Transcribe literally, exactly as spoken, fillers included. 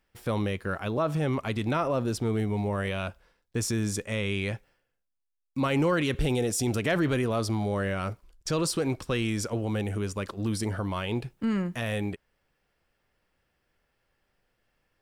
filmmaker. I love him. I did not love this movie, Memoria. This is a minority opinion. It seems like everybody loves Memoria. Tilda Swinton plays a woman who is like losing her mind. Mm. And